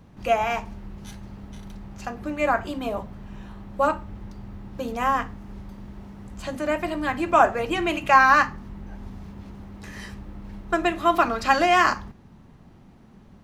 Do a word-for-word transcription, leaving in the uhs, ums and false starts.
แกฉันเพิ่งได้รับอีเมลว่าปีหน้าฉันจะได้ไปทำงานที่บรอดเวย์ที่อเมริกามันเป็นความฝันของฉันเลยอะ